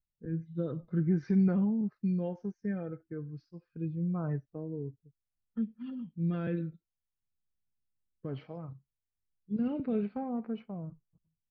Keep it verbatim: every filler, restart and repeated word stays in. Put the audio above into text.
Exa- Porque senão, nossa senhora, filho, eu vou sofrer demais, tá louco. Mas, pode falar. Não, pode falar, pode falar.